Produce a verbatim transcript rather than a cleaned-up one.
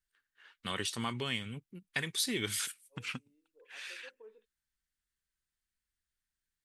Na hora de tomar banho, não, era impossível. horrível. Até depois